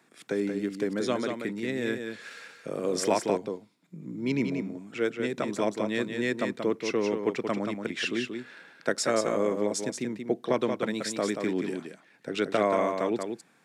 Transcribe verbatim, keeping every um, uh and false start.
v tej, v tej Mezoamerike nie je zlato. zlato. Minimum, minimum, že nie je tam zlato, nie, nie je tam to, čo, po čo tam oni prišli, tak sa vlastne tým pokladom pre nich stali tí ľudia. Takže tá, tá ľudská